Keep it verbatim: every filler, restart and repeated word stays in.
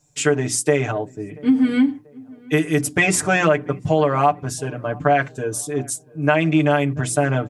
sure they stay healthy. Mm-hmm. It, it's basically like the polar opposite of my practice. It's ninety-nine percent of